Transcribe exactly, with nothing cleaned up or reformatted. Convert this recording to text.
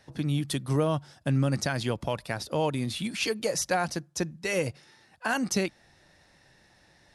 helping you to grow and monetize your podcast audience. You should get started today and take